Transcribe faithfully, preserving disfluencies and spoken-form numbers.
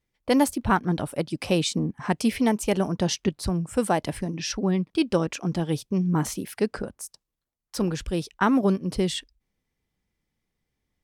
Denn das Department of Education hat die finanzielle Unterstützung für weiterführende Schulen, die Deutsch unterrichten, massiv gekürzt. Zum Gespräch am runden Tisch